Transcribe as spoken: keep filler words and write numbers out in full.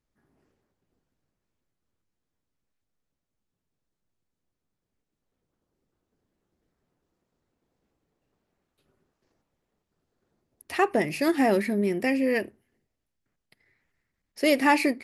它本身还有生命，但是所以它是